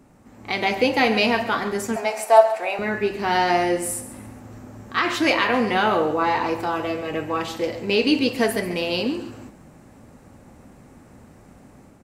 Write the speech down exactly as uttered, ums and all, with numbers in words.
And I think I may have gotten this one mixed up, Dreamer, because actually I don't know why I thought I might have watched it. Maybe because the name.